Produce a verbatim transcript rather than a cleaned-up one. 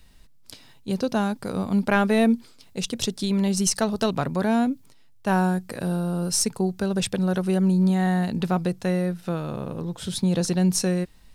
Je to tak. On právě ještě předtím, než získal hotel Barbora, tak uh, si koupil ve Špendlerově mlýně dva byty v luxusní rezidenci